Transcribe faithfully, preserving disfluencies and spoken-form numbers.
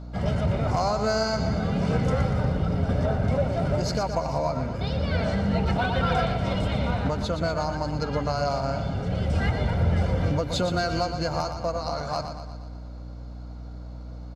और इसका बढ़ावा मिले। बच्चों ने राम मंदिर बनाया है, बच्चों ने लव जिहाद पर आघात